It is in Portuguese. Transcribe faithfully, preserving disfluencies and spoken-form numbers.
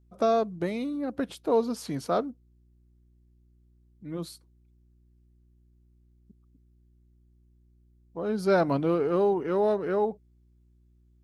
tá bem apetitoso assim, sabe? Meus... Pois é, mano. Eu, eu, eu, eu